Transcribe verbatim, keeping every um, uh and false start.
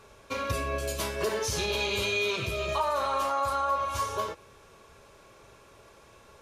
The